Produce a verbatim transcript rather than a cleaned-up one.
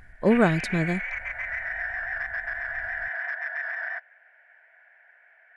All right, Mother.